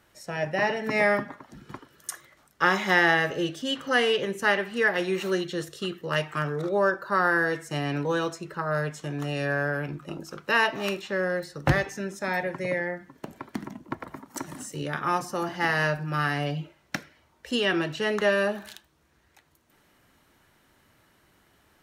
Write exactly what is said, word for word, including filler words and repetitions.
So I have that in there. I have a key clay inside of here. I usually just keep like my reward cards and loyalty cards in there and things of that nature. So that's inside of there. Let's see, I also have my P M agenda.